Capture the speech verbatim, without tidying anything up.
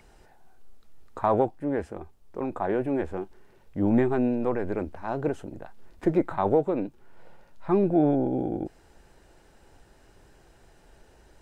가곡 중에서 또는 가요 중에서 유명한 노래들은 다 그렇습니다. 특히 가곡은 한국